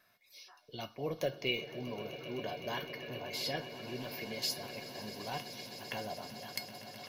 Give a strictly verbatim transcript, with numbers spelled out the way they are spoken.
La porta té una obertura d'arc rebaixat i una finestra rectangular a cada banda.